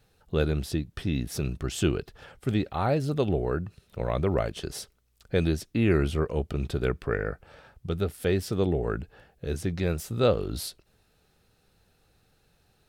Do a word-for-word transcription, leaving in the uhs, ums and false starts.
Let him seek peace and pursue it. For the eyes of the Lord are on the righteous, and his ears are open to their prayer. But the face of the Lord is against those